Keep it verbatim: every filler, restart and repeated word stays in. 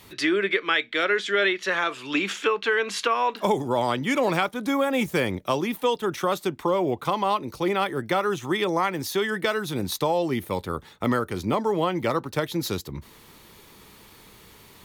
do to get my gutters ready to have leaf filter installed? Oh, Ron, you don't have to do anything. A Leaf Filter Trusted Pro will come out and clean out your gutters, realign and seal your gutters, and install Leaf Filter, America's number one gutter protection system.